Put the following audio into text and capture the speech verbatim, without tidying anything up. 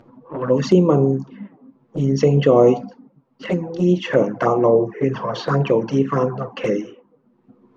何老師問現正在青衣長達路勸學生早啲返屋企